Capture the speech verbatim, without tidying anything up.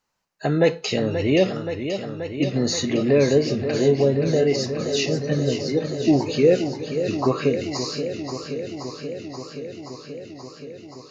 Am wakken diɣ i d-neslul arraz n tɣiwanin ara yesqedcen tamaziɣt ugar deg wakal-is.